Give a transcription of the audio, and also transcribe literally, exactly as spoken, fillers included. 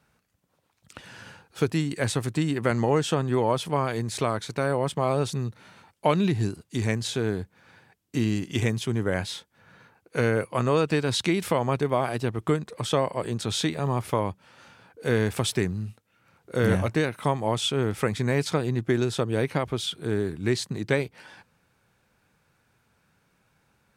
Fordi, altså fordi Van Morrison jo også var en slags, der er jo også meget sådan åndelighed i hans, øh, i, i hans univers. Øh, og noget af det, der skete for mig, det var, at jeg begyndte og så at interessere mig for, øh, for stemmen. Øh, ja. Og der kom også øh, Frank Sinatra ind i billedet, som jeg ikke har på øh, listen i dag.